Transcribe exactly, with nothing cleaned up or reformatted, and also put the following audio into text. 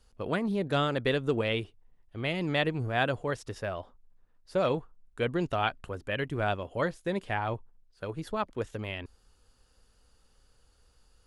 But when he had gone a bit of the way, a man met him who had a horse to sell. So Gudbrand thought 'twas better to have a horse than a cow, so he swapped with the man.